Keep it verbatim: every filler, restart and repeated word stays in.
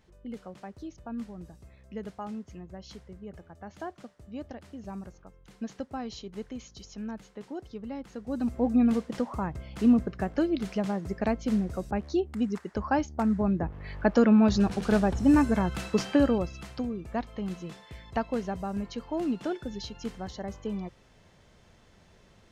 или колпаки из спанбонда для дополнительной защиты веток от осадков, ветра и заморозков. Наступающий две тысячи семнадцатый год является годом огненного петуха, и мы подготовили для вас декоративные колпаки в виде петуха из спанбонда, которым можно укрывать виноград, кусты роз, туи, гортензии. Такой забавный чехол не только защитит ваши растения